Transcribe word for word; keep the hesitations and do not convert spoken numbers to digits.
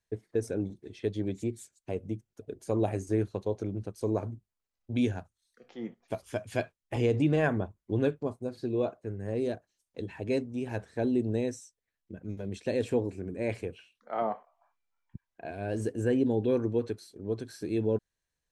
تسال شات جي بي تي هيديك تصلح ازاي الخطوات اللي انت تصلح بيها. اكيد ف- ف- فهي دي نعمه ونقمه في نفس الوقت، ان هي الحاجات دي هتخلي الناس م- م- مش لاقيه شغل من الاخر. اه آه، ز- زي موضوع الروبوتكس. الروبوتكس ايه برضه